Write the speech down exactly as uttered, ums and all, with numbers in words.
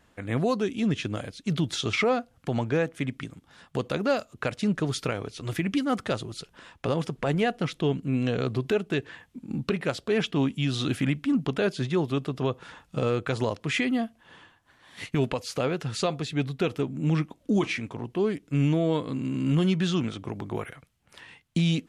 воды, и начинается. И тут США помогает Филиппинам. Вот тогда картинка выстраивается. Но Филиппины отказываются, потому что понятно, что Дутерте приказ, понятно, что из Филиппин пытаются сделать вот этого козла отпущения, его подставят. Сам по себе Дутерте мужик очень крутой, но, но не безумец, грубо говоря. И